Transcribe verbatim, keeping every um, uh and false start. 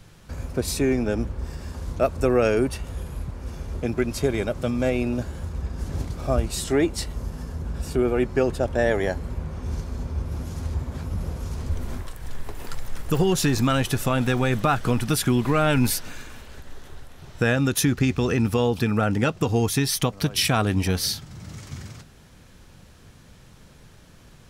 pursuing them up the road in Bryntylion, up the main high street, through a very built-up area. The horses managed to find their way back onto the school grounds. Then the two people involved in rounding up the horses stopped to challenge us.